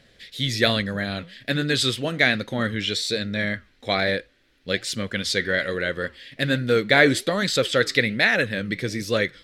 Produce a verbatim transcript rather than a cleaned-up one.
he's yelling around. And then there's this one guy in the corner who's just sitting there, quiet, like smoking a cigarette or whatever. And then the guy who's throwing stuff starts getting mad at him because he's like,